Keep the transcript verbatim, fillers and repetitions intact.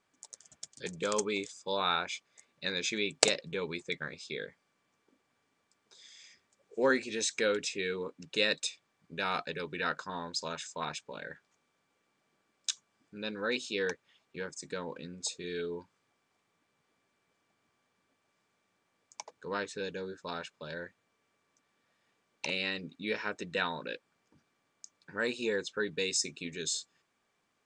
Adobe Flash, and there should be a Get Adobe thing right here. Or you could just go to get dot adobe dot com slash flash player. And then right here, you have to go into, go back to the Adobe Flash player, and you have to download it. Right here, it's pretty basic. You just